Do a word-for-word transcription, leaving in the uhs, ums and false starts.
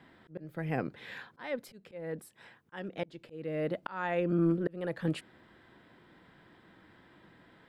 been for him. I have two kids. I'm educated. I'm living in a country